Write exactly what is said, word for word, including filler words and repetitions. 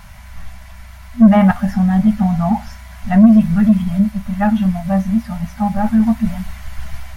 Même après son indépendance, la musique bolivienne était largement basée sur les standards européens.